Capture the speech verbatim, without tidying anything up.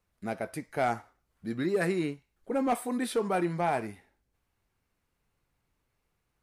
Na katika Biblia hii kuna mafundisho mbalimbali.